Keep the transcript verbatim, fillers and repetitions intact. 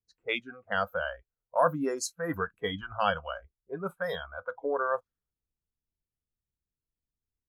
Cajun Cafe, R V A's favorite Cajun hideaway, in the Fan at the corner of